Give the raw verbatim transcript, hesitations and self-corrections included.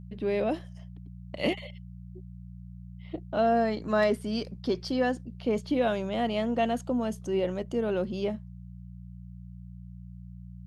llueva. Ay, mae, sí, qué chivas, qué chiva. A mí me darían ganas como de estudiar meteorología.